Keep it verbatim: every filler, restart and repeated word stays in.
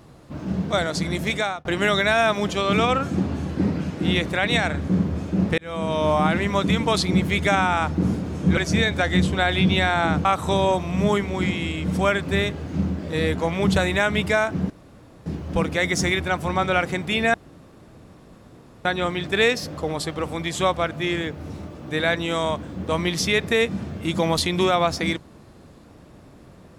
Bueno, significa, primero que nada, mucho dolor y extrañar, pero al mismo tiempo significa la presidenta, que es una línea bajo muy, muy fuerte, eh, con mucha dinámica, porque hay que seguir transformando la Argentina. En el año dos mil tres, como se profundizó a partir del año dos mil siete y como sin duda va a seguir.